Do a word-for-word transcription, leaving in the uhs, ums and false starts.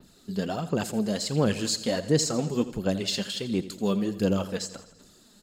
mille dollars, la fondation a jusqu'à décembre pour aller chercher les trois mille dollars restants.